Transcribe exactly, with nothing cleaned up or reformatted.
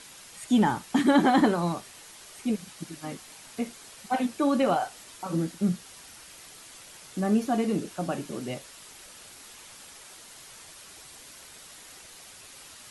きな、あの、好きな人じゃない。え、バリ島では、あ、ごめんなさい。うん。何されるんですか、バリ島で。